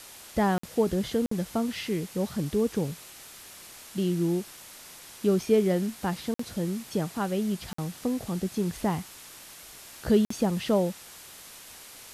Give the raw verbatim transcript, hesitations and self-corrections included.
但获得生命的方式有很多种。例如，有些人把生存简化为一场疯狂的竞赛，可以享受